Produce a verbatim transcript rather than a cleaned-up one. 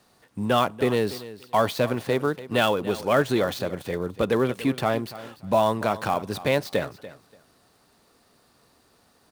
not been as R seven favored. Now, it was largely R seven favored, but there was a few times Bong got caught with his pants down.